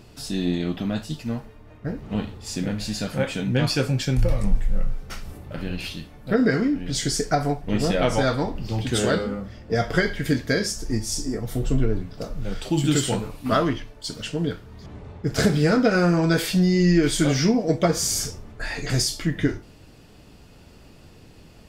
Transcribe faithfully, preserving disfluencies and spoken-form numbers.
C'est automatique, non? Ouais. Oui, c'est même si ça fonctionne ouais, pas. Même si ça fonctionne pas, donc... Euh... À vérifier. Oui, bah oui, oui. puisque c'est avant. Oui, c'est avant. avant. Donc, tu euh... et après, tu fais le test, et, et en fonction du résultat... La trousse de soins. Bah oui, c'est vachement bien. Et très bien, ben, on a fini ce ah. jour, on passe... Il reste plus que...